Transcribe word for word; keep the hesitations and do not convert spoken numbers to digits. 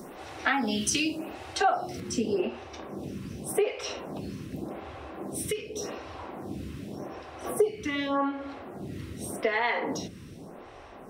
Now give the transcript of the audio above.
I need to talk to you. Sit. Sit. Sit down. Stand.